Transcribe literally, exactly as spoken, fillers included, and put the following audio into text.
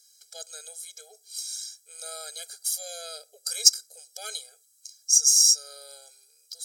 попадна едно видео на някаква украинска компания с а,